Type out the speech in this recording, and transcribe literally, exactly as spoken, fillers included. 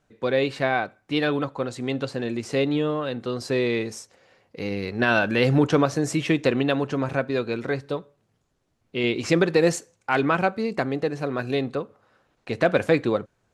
por ahí ya tiene algunos conocimientos en el diseño, entonces, eh, nada, le es mucho más sencillo y termina mucho más rápido que el resto. Eh, y siempre tenés al más rápido y también tenés al más lento, que está perfecto igual.